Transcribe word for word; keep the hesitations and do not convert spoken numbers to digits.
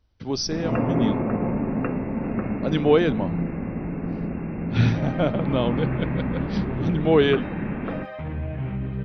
que você é um menino. Animou ele, irmão? Não, né? Animou ele.